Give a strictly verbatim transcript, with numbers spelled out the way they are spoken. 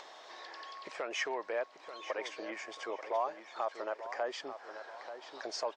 If you're unsure about what extra nutrients to apply after an application, consult